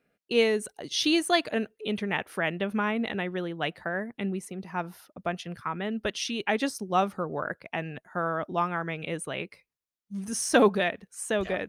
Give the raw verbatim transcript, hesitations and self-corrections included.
is she's like an internet friend of mine, and I really like her, and we seem to have a bunch in common, but she I just love her work, and her long arming is, like, v so good, so Yeah. good.